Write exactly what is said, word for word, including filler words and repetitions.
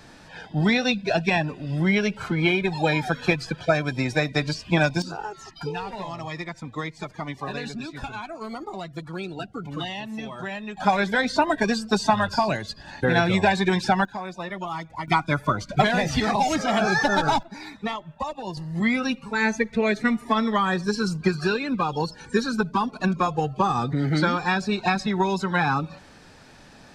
Really, again, really creative way for kids to play with these. They, they just, you know, this is cool. Not going away. They got some great stuff coming for and later this year. I don't remember like the green leopard print brand before. new, brand new colors. Very summer. This is the summer nice. colors. Very you know, cool. you guys are doing summer colors later. Well, I, I got there first. Okay, Very, you're always ahead of the curve. Now, Bubbles, really classic toys from Funrise. This is Gazillion Bubbles. This is the Bump and Bubble Bug. Mm-hmm. So as he as he rolls around.